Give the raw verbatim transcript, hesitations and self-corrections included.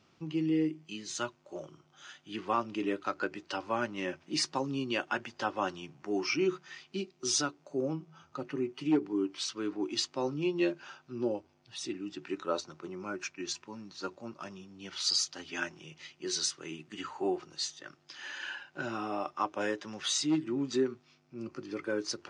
Евангелие и закон. Евангелие как обетование, исполнение обетований Божьих, и закон, который требует своего исполнения, но все люди прекрасно понимают, что исполнить закон они не в состоянии из-за своей греховности. А поэтому все люди подвергаются